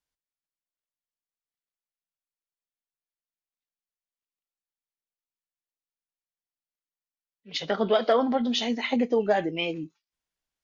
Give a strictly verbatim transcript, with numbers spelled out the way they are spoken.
مش هتاخد وقت، أوي أنا برضو مش عايزة حاجة توجع دماغي.